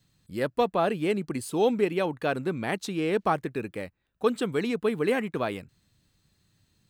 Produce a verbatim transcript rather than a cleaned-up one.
எப்பப் பாரு ஏன் இப்படி சோம்பேறியா உட்கார்ந்து மேட்ச்சையே பார்த்துட்டு இருக்க? கொஞ்சம் வெளிய போய் விளையாடிட்டு வாயேன்!